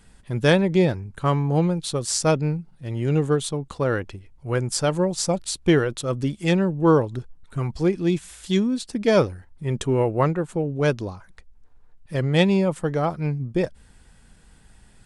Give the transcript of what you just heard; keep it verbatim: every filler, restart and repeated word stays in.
And then again come moments of sudden and universal clarity, when several such spirits of the inner world completely fuse together into a wonderful wedlock, and many a forgotten bit